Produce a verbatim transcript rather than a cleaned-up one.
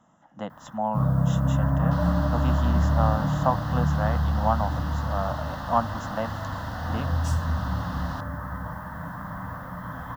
that small sh- shelter. Okay, he's uh, sockless, right, in one of his uh, on his left leg.